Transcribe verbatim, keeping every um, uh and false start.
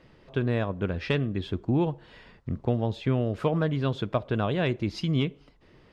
partenaire de la chaîne des secours. Une convention formalisant ce partenariat a été signée